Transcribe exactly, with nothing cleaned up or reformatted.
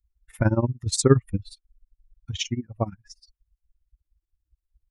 found the surface a sheet of ice.